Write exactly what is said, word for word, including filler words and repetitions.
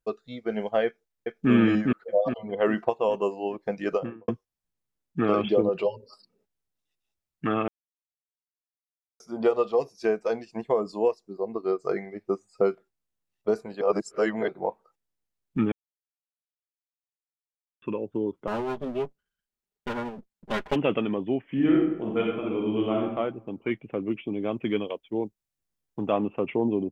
übertrieben im Hype. Mhm. Wie, keine Ahnung, Harry Potter oder so, kennt jeder einfach. Ja, oder Indiana Jones. Ja. Indiana Jones ist ja jetzt eigentlich nicht mal so was Besonderes eigentlich. Das ist halt, ich weiß nicht, ja, das ist der Junge gemacht. Ja. Oder auch so Star Wars und so. Ähm, da kommt halt dann immer so viel und wenn es halt über so eine lange Zeit ist, dann prägt es halt wirklich so eine ganze Generation. Und dann ist halt schon so, dass